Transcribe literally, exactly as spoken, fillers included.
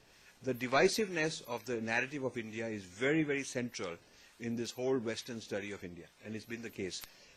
The divisiveness of the narrative of India is very, very central in this whole Western study of India, and it's been the case.